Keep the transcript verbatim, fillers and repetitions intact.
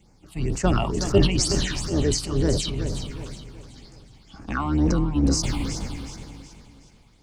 for your child, at least while they're still there. Alan, I don't understand.